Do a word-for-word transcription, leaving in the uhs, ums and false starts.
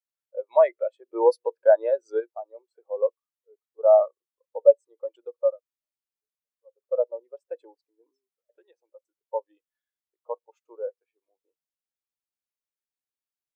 W mojej klasie było spotkanie z panią psycholog, która obecnie kończy doktorat. Doktorat na Uniwersytecie Łódzkim, więc to nie są tacy typowi korposzczury, jak to się mówi.